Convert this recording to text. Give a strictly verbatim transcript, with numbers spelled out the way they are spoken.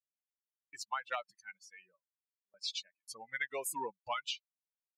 it's my job to kind of say, yo, let's check it. So I'm going to go through a bunch